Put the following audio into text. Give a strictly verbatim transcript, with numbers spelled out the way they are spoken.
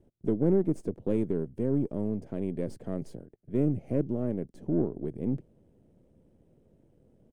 The winner gets to play their very own Tiny Desk concert, then headline a tour with N P R.